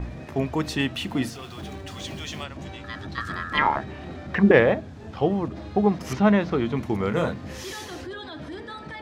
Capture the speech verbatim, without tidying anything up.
봄꽃이 피고 있어도 좀 조심조심하는 분위기. 근데 서울 혹은 부산에서 요즘 보면은